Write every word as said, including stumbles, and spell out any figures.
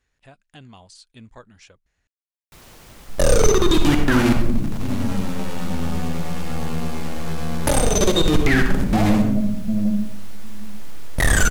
Cat and mouse in partnership.